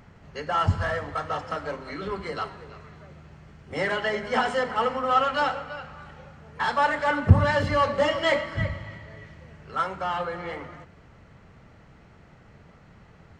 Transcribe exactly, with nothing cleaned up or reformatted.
දෙදාස් හය මොකක්ද අත්සන් කරපු ඉවසුව කියලා. මේ රටේ ඉතිහාසයේ කලමුණු වලට ඇමරිකන් පුරවැසියෝ දෙන්නෙක් ලංකාව වෙනුවෙන්